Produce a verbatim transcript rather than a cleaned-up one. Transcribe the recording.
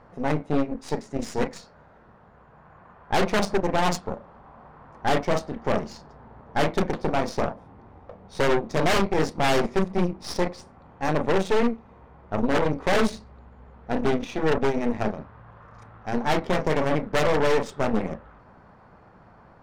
to nineteen sixty-six, I trusted the gospel. I trusted Christ. I took it to myself. So tonight is my fifty-sixth anniversary of knowing Christ and being sure of being in heaven. And I can't think of any better way of spending it.